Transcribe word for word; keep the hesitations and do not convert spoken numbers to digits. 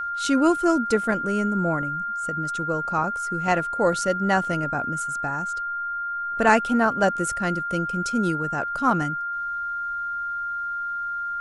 "She will feel differently in the morning," said Mister Wilcox, who had of course said nothing about Missus Bast. "But I cannot let this kind of thing continue without comment.